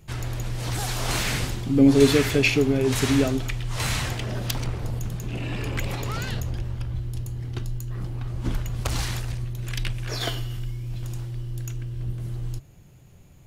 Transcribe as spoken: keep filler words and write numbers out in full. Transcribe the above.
Dobbiamo sapere se il flash come il serial.